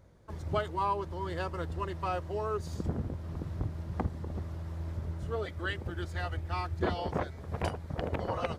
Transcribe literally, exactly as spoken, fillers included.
Quite well with only having a twenty-five horse. It's really great for just having cocktails and going on a